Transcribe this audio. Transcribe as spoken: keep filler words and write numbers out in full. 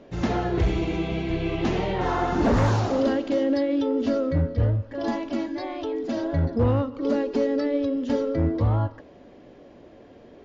Look like an angel, look like an angel, walk like an angel, walk.